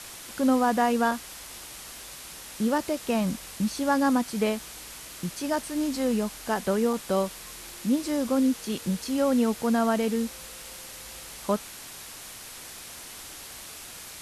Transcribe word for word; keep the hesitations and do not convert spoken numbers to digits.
服の話題は、岩手県西和賀町でいちがつにじゅうよっか土曜とにじゅうごにち日曜に行われる